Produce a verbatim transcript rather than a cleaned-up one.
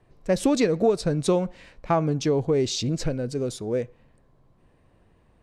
在缩减的过程中，他们就会形成了这个所谓